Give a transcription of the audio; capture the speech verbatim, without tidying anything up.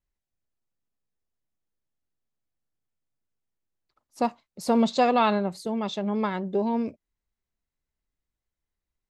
صح، بس هم اشتغلوا على نفسهم عشان هم عندهم.